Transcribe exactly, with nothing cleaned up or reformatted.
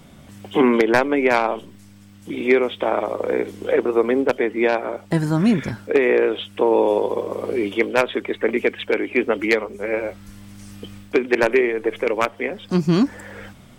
Μιλάμε για γύρω στα εβδομήντα παιδιά εβδομήντα Ε, στο γυμνάσιο και στα λύκεια της περιοχής να πηγαίνουν, ε, δηλαδή δευτεροβάθμιας. Mm-hmm.